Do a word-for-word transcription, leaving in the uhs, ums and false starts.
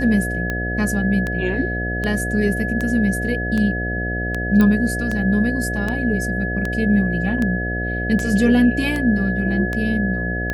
semestre, casualmente. ¿Bien? La estudié este quinto semestre y no me gustó, o sea, no me gustaba y lo hice fue porque me obligaron. Entonces yo la entiendo, yo la entiendo.